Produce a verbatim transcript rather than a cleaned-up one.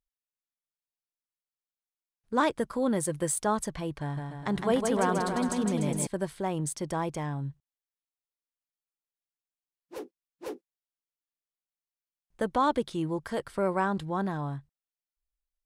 Light the corners of the starter paper and wait around twenty minutes for the flames to die down. The barbecue will cook for around one hour.